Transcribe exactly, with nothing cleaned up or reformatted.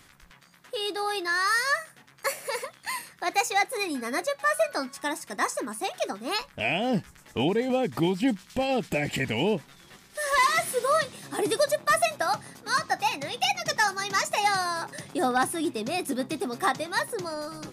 ひどいな私は常に ななじゅっパーセント の力しか出してませんけどね。ああ、俺は ごじゅっパーセント だけど。ああ、すごい。あれで ごじゅっパーセント？ もっと手抜いてんのかと思いましたよ。弱すぎて目つぶってても勝てますもん。